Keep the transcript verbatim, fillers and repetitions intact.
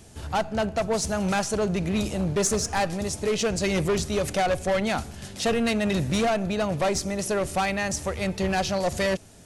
at nagtapos ng Master's Degree in Business Administration sa University of California. Siya rin ay nanilbihan bilang Vice Minister of Finance for International Affairs